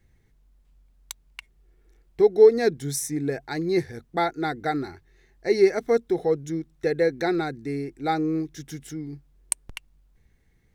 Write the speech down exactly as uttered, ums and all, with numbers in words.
Togo nye du si le anyiehe kpa na Ghana eye eƒe toxɔdu te ɖe Ghana de la ŋu tututu.